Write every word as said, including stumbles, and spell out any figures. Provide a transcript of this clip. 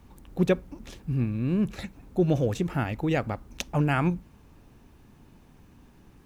กูจะหืมกูโมโหชิบหายกูอยากแบบเอาน้ำ